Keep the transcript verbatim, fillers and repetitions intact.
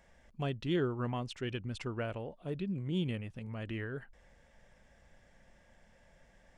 "My dear," remonstrated Mister Rattle, "I didn't mean anything, my dear."